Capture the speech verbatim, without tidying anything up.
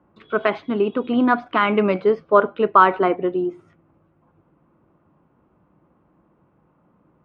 professionally to clean up scanned images for clip art libraries.